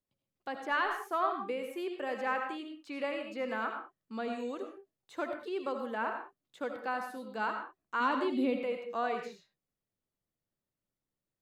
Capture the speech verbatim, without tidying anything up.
पचास सँ बेसी प्रजातिक चिड़ै जेना मयूर, छोटकी बगुला, छोटका सुग्गा आदि भेटैत अछि।